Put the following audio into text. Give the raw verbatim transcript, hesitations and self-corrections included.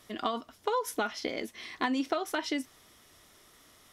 of false lashes, and the false lashes